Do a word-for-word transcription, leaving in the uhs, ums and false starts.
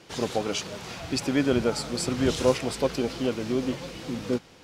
Pogrešno. Vi ste vidjeli da u Srbiji je prošlo stotine hiljada ljudi